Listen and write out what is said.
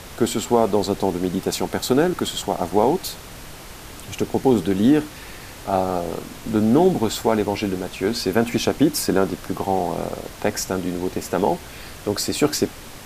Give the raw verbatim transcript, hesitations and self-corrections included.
que ce soit dans un temps de méditation personnelle, que ce soit à voix haute. Je te propose de lire euh, de nombreuses fois l'évangile de Matthieu. C'est vingt-huit chapitres, c'est l'un des plus grands euh, textes hein, du Nouveau Testament. Donc c'est sûr que c'est